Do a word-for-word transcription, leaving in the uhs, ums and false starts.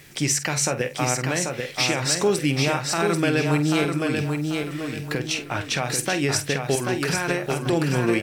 închis casa de arme și a scos din ea armele mâniei lui, căci aceasta este o lucrare a Domnului.